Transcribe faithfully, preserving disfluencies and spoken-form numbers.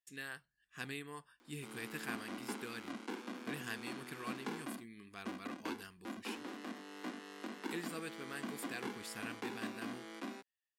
نه همه ما یه حکایت غم انگیز داریم، ولی همه ما که راه نمیافتیم این برام برای آدم بکشیم. الیزابت به من گفت در رو پشت سرم ببندم و